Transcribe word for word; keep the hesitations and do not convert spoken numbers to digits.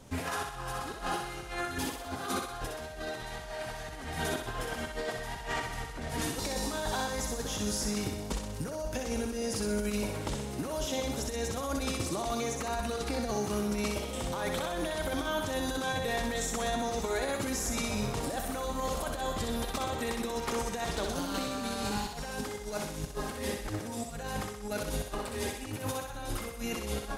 You see, no pain or misery, no shame, cause there's no need, as long as God looking over me. I climbed every mountain and I damn near swam over every sea. Left no room for doubting, if I didn't go through that, I wouldn't be me. What I do, what I do, what I do, what I do, even what I do,